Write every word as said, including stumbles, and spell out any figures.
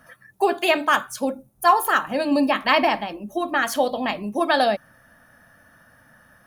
กูเตรียมตัดชุดเจ้าสาวให้มึงมึงอยากได้แบบไหนมึงพูดมาโชว์ตรงไหนมึงพูดมาเลย